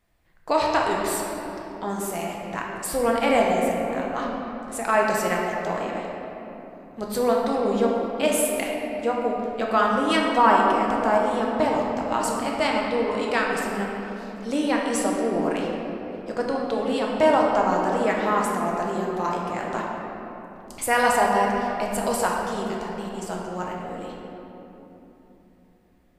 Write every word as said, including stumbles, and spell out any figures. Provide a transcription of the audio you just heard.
Kohta yksi on se, että sulla on edelleen se unelma, se aito sydämen toive. Mutta sulla on tullut joku este, joku, joka on liian vaikeaa tai liian pelottavaa. Sun eteen on tullut ikään kuin sellainen liian iso vuori, joka tuntuu liian pelottavalta, liian haastavalta, liian vaikealta. Sellaiselta, että et sä osaat kiivetä niin ison vuoren yli.